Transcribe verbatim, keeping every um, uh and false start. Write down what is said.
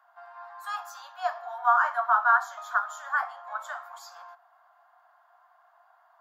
所以即便国王爱德华八世尝试和英国政府协调。